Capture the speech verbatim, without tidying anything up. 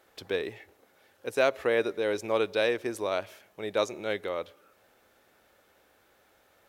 to be. It's our prayer that there is not a day of his life when he doesn't know God.